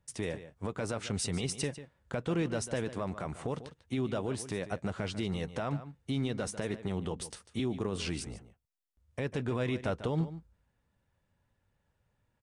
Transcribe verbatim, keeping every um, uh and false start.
в оказавшемся месте, которые доставят вам комфорт и удовольствие от нахождения там и не доставят неудобств и угроз жизни. Это говорит о том,